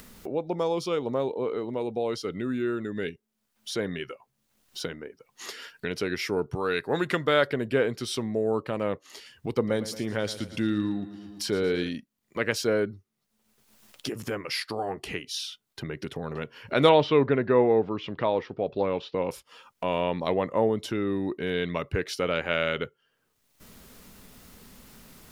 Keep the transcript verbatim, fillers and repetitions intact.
What'd LaMelo say? LaMelo, uh, LaMelo Ball said, new year, new me. Same me, though. Same me, though. We're going to take a short break. When we come back and get into some more kind of what the men's team has to do to, like I said, give them a strong case to make the tournament. And then also going to go over some college football playoff stuff. Um, I went oh and two in my picks that I had